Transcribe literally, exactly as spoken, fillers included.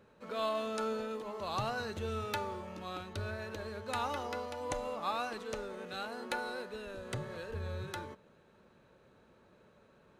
गाओ आज मंगल गाओ आज नंद।